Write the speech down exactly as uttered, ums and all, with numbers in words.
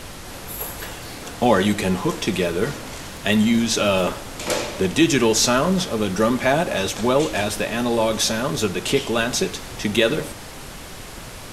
Or you can hook together and use uh, the digital sounds of a drum pad as well as the analog sounds of the kick lancet together.